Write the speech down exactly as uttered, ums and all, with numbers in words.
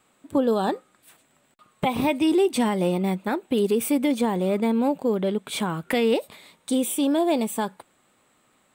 පුළුවන් පැහැදිලි ජලය නැත්නම් පිරිසිදු ජලය දැමූ කූඩලු ශාකයේ කිසිම වෙනසක්